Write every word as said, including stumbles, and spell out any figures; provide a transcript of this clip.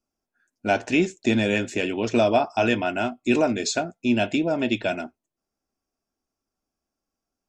La actriz tiene herencia yugoslava, alemana, irlandesa y nativa americana.